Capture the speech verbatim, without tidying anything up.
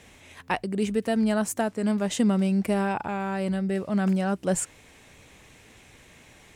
A když by tam měla stát jenom vaše maminka a jenom by ona měla tlesk